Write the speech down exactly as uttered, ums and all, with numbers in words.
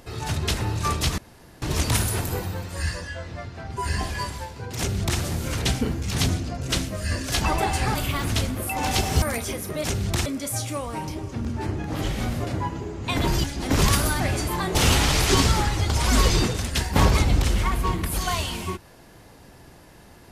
Has been, been destroyed. Enemy, an ally is under destroyed attack. The enemy has been slain.